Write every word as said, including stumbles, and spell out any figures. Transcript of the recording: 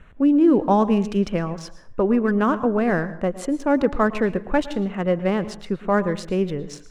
We knew all these details, but we were not aware that since our departure the question had advanced to farther stages.